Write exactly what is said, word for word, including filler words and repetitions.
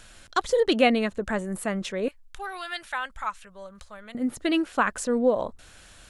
Up to the beginning of the present century, poor women found profitable employment in spinning flax or wool.